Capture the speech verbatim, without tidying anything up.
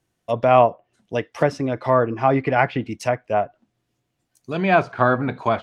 about like pressing a card and how you could actually detect that. Let me ask Carvin a question.